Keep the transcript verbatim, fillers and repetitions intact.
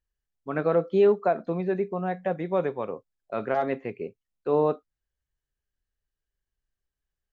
মনে করো কেউ কার- তুমি যদি কোনো একটা বিপদে পড়ো আহ, গ্রামে থেকে, তো